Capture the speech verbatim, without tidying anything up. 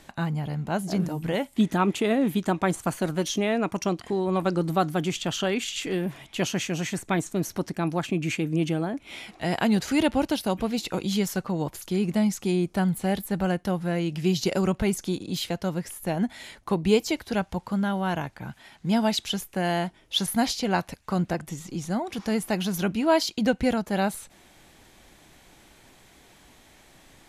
Ania Rembas, dzień dobry. Witam Cię, witam Państwa serdecznie na początku nowego dwa tysiące dwudziestego szóstego. Cieszę się, że się z Państwem spotykam właśnie dzisiaj w niedzielę. Aniu, Twój reportaż to opowieść o Izie Sokołowskiej, gdańskiej tancerce baletowej, gwieździe europejskiej i światowych scen, kobiecie, która pokonała raka. Miałaś przez te szesnaście lat kontakt z Izą? Czy to jest tak, że zrobiłaś i dopiero teraz